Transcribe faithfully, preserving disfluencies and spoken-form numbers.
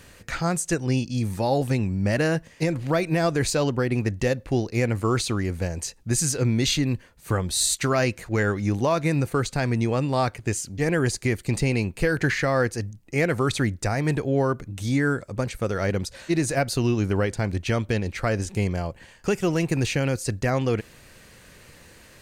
constantly evolving meta. And right now they're celebrating the Deadpool anniversary event. This is a mission from Strike where you log in the first time and you unlock this generous gift containing character shards, an anniversary diamond orb, gear, a bunch of other items. It is absolutely the right time to jump in and try this game out. Click the link in the show notes to download it.